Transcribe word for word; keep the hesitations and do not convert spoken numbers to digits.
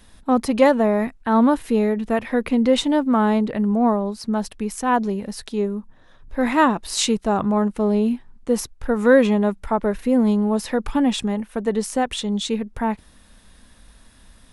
Altogether, Alma feared that her condition of mind and morals must be sadly askew. Perhaps, she thought mournfully, this perversion of proper feeling was her punishment for the deception she had practiced.